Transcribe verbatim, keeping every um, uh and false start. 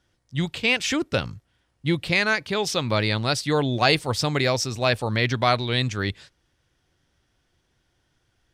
You can't shoot them. You cannot kill somebody unless your life or somebody else's life or major bodily injury